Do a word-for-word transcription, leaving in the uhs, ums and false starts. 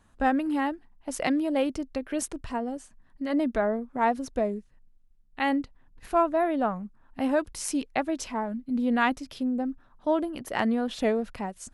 Birmingham has emulated the Crystal Palace, and Edinburgh rivals both. And, before very long, I hope to see every town in the United Kingdom holding its annual show of cats.